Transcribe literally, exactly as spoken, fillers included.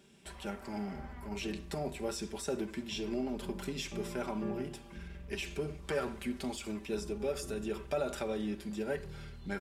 En tout cas, quand, quand j'ai le temps, tu vois, c'est pour ça, depuis que j'ai mon entreprise, je peux faire à mon rythme et je peux perdre du temps sur une pièce de bœuf, c'est-à-dire pas la travailler tout direct, mais